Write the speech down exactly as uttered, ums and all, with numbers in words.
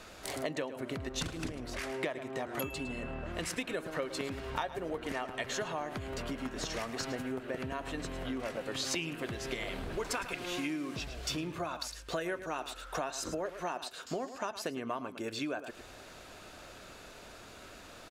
And don't forget the chicken wings, gotta get that protein in. And speaking of protein, I've been working out extra hard to give you the strongest menu of betting options you have ever seen for this game. We're talking huge team props, player props, cross-sport props, more props than your mama gives you after